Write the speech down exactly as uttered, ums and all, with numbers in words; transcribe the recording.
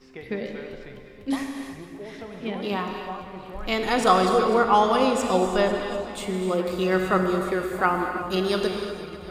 Yeah. yeah. And as always, we're, we're always open to like hear from you if you're from any of the